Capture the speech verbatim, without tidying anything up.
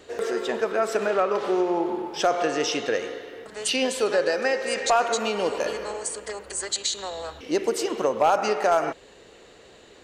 Să zicem că vreau să merg la locul șaptezeci și trei. cinci sute de metri, patru minute. E puțin probabil ca